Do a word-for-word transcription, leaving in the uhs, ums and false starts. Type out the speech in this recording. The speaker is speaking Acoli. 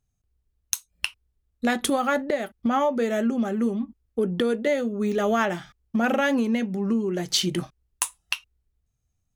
Lutwak adek ma obedo alum alum odode i wi lawala ma rangine bulu lacido.